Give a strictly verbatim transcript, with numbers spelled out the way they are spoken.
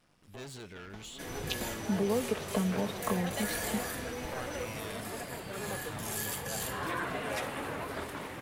Блогер в Тамбовской области.